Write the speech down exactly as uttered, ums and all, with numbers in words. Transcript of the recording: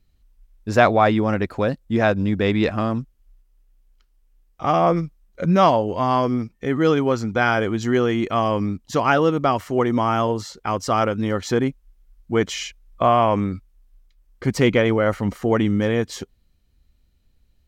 Is that why you wanted to quit? You had a new baby at home? Um, no, um, it really wasn't that. It was really, um, so I live about forty miles outside of New York City, which, um, could take anywhere from forty minutes